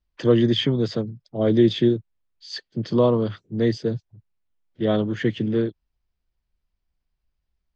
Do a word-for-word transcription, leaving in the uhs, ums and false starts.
trajedi mi desem, aile içi sıkıntılar mı neyse. Yani bu şekilde